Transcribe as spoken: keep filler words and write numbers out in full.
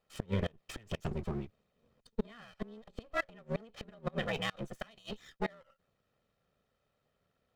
for you to translate something for me. Yeah, I mean, I think we're in a really pivotal moment right now in society where